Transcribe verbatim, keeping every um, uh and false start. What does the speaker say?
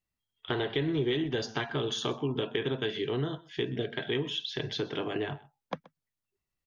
En aquest nivell destaca el sòcol de pedra de Girona fet de carreus sense treballar.